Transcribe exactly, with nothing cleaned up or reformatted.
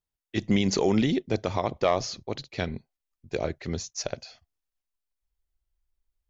It means only that the heart does what it can, the alchemist said.